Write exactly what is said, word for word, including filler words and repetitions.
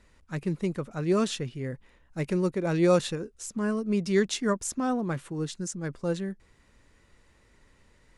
I can think of Alyosha here. I can look at Alyosha. Smile at me, dear. Cheer up. Smile at my foolishness and my pleasure.